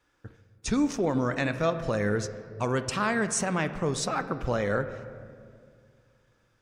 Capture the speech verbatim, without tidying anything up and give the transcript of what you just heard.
Two former N F L players, a retired semi-pro soccer player,